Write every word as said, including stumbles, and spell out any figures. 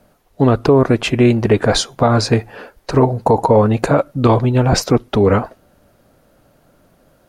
Una torre cilindrica su base tronco-conica domina la struttura.